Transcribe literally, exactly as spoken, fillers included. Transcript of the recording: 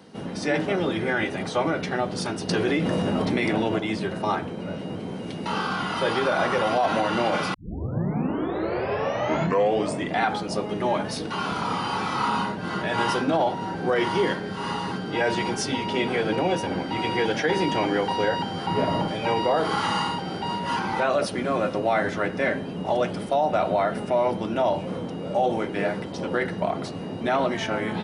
See, I can't really hear anything, so I'm going to turn up the sensitivity to make it a little bit easier to find. So I do that, I get a lot more noise. Null is the absence of the noise. And there's a null right here. Yeah, as you can see, you can't hear the noise anymore. You can hear the tracing tone real clear, and no garbage. That lets me know that the wire's right there. I'll like to follow that wire, follow the null, all the way back to the breaker box. Now let me show you